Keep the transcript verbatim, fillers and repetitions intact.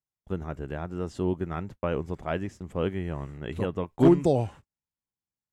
drin hatte. Der hatte das so genannt bei unserer dreißigsten Folge hier. Und hier der Gunther.